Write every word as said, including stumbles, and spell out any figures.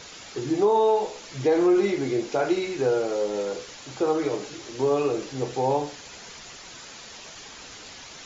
As you know, generally we can study the economy of the world and Singapore